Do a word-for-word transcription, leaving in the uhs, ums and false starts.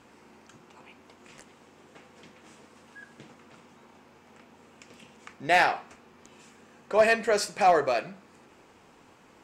Now, go ahead and press the power button.